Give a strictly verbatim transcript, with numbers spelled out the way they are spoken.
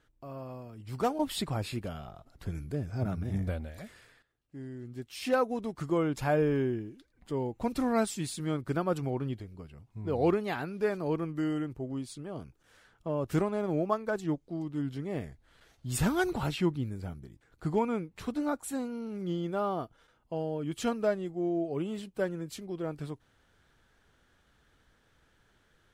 어, 유감없이 과시가 되는데 사람의 음, 네네. 그 이제 취하고도 그걸 잘 저 컨트롤할 수 있으면 그나마 좀 어른이 된 거죠. 근데 음. 어른이 안 된 어른들은 보고 있으면 어, 드러내는 오만 가지 욕구들 중에 이상한 과시욕이 있는 사람들이. 그거는 초등학생이나 어, 유치원 다니고 어린이집 다니는 친구들한테서